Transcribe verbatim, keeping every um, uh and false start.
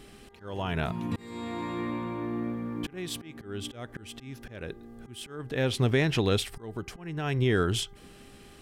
Carolina. Today's speaker is Doctor Steve Pettit, who served as an evangelist for over twenty-nine years